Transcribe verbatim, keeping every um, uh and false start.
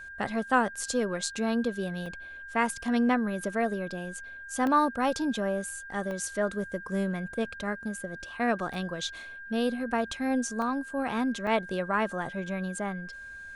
But her thoughts too were straying to Viamede, fast-coming memories of earlier days, some all bright and joyous, others filled with the gloom and thick darkness of a terrible anguish, made her by turns long for and dread the arrival at her journey's end.